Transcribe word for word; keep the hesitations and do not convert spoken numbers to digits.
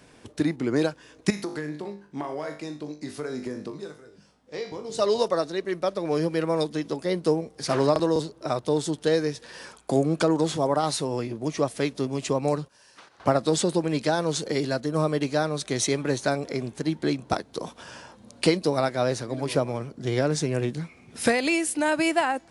Triple, mira, Tito Kenton, Mawai Kenton y Freddy Kenton. Mira, Freddy. Eh, bueno, un saludo para Triple Impacto, como dijo mi hermano Tito Kenton, saludándolos a todos ustedes con un caluroso abrazo y mucho afecto y mucho amor para todos esos dominicanos y latinoamericanos que siempre están en Triple Impacto. Kenton a la cabeza, con mucho amor. Dígale, señorita. ¡Feliz Navidad!